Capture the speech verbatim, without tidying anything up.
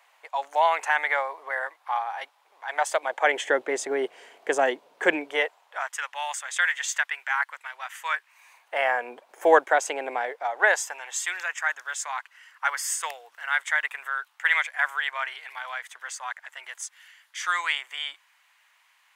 a long time ago where uh, I, I messed up my putting stroke basically because I couldn't get uh, to the ball, so I started just stepping back with my left foot and forward pressing into my uh, wrist, and then as soon as I tried the wrist lock, I was sold, and I've tried to convert pretty much everybody in my life to wrist lock. I think it's truly the